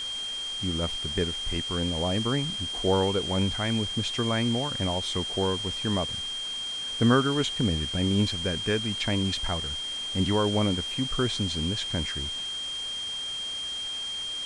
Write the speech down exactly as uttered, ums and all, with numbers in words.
You left a bit of paper in the library. You quarreled at one time with Mister Langmore and also quarreled with your mother. The murder was committed by means of that deadly Chinese powder, and you are one of the few persons in this country